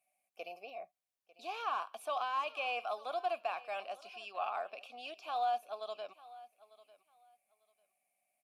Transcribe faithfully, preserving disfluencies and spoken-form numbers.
getting to be here. Getting yeah, so I gave a little bit of background as to who you are, but can you tell us a little bit